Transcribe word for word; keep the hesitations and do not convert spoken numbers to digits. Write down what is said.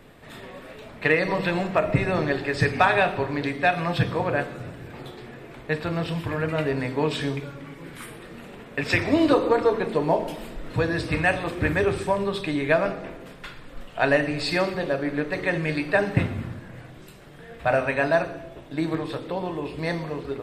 Creemos en un partido en el que se paga por militar, no se cobra. Esto no es un problema de negocio. El segundo acuerdo que tomó fue destinar los primeros fondos que llegaban a la edición de la Biblioteca El Militante para regalar libros a todos los miembros de los